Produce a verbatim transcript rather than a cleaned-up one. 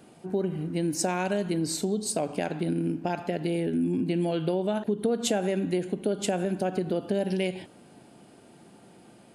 din țară, din sud sau chiar din partea de, din Moldova, cu tot ce avem, deci cu tot ce avem, toate dotările.